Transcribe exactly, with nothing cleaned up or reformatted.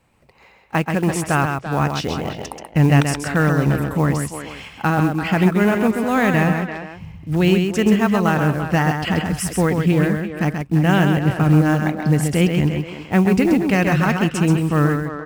I couldn't stop watching it, and that's curling, of course. Um, having grown up in Florida, we didn't have a lot of that type of sport here. In fact, none, if I'm not mistaken. And we didn't get a hockey team for